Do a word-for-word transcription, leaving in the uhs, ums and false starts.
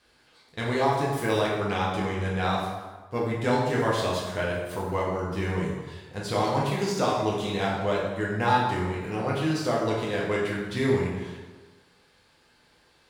And we often feel like we're not doing enough, but we don't give ourselves credit for what we're doing. And so I want you to stop looking at what you're not doing, and I want you to start looking at what you're doing.